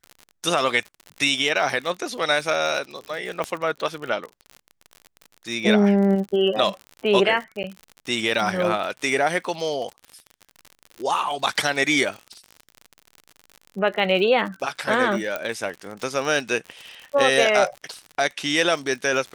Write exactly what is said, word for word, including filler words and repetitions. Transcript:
Tú sabes, lo que tigueraje, ¿no te suena esa? No, no hay una forma de tú asimilarlo. Tigueraje. Mm, no. Tigraje. Okay. Tigueraje, no. Ajá. Tigueraje como, wow, bacanería. Bacanería. Bacanería, ah. Exacto. Entonces, eh, a, aquí el ambiente de las